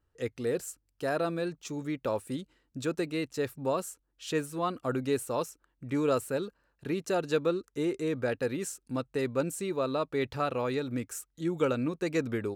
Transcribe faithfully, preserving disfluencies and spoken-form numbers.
Eclairs, caramel chewy toffee, ಜೊತೆಗೆ Chefboss, Schezwan ಅಡುಗೆ sauce, Duracell, rechargeable AA batteries ಮತ್ತೆ Bansiwala petha royal mix ಇವ್ಗಳನ್ನೂ ತೆಗೆದ್ಬಿಡು.